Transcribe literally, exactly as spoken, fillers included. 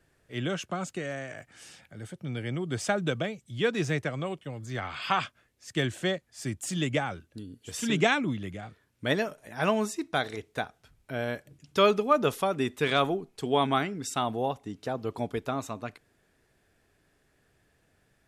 Et là, je pense qu'elle a fait une réno de salle de bain. Il y a des internautes qui ont dit « Ah ah, ce qu'elle fait, c'est illégal. » C'est illégal ou illégal? Mais là, allons-y par étapes. Euh, tu as le droit de faire des travaux toi-même sans voir tes cartes de compétences en tant que...